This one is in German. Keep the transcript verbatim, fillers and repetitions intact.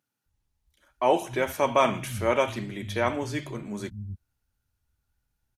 Auch der Verband fördert die Militärmusik und Musik